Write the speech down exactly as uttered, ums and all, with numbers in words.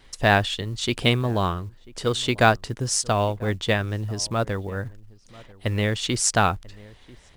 fashion she came along, till she got to the stall where Jem and his mother were, and there she stopped,